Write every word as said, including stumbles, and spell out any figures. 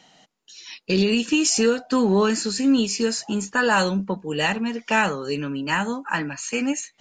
El edificio tuvo en sus inicios instalado un popular mercado denominado Almacenes